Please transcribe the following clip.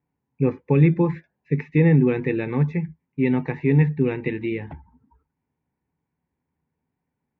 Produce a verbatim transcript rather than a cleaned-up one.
Los pólipos se extienden durante la noche y en ocasiones durante el día.